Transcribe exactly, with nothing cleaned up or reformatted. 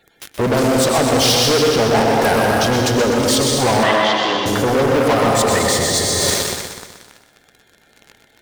Remains under strict lockdown due to a recent rise in coronavirus cases.